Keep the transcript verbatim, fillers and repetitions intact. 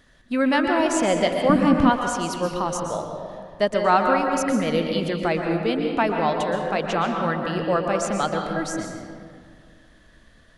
You remember I said that four hypotheses were possible. That the robbery was committed either by Reuben, by Walter, by John Hornby, or by some other person.